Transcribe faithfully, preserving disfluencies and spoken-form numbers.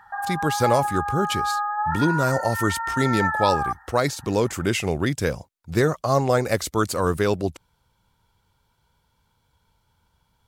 fifty percent off your purchase. Blue Nile offers premium quality, priced below traditional retail. Their online experts are available.